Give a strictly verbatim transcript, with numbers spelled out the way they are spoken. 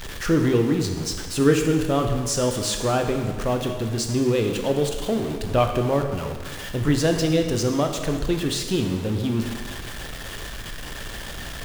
Trivial reasons, Sir Richmond found himself ascribing the project of this new age almost wholly to Doctor Martineau, and presenting it as a much completer scheme than he was